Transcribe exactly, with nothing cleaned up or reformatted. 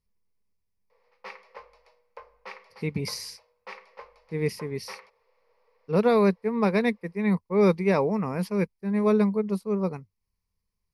Hippies, hippies, hippies. La otra cuestión bacana es que tienen juegos día uno. Esa cuestión igual la encuentro súper bacán.